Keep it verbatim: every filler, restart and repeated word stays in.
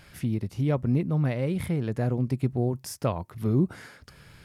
feiern hier aber nicht nur eine Kirche, der runde Geburtstag, weil